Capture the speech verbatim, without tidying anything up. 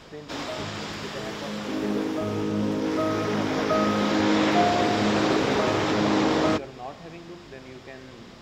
not having loop, then you can